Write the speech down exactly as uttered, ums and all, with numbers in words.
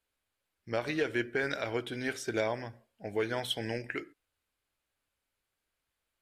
Marie avait peine à retenir ses larmes en voyant son oncle.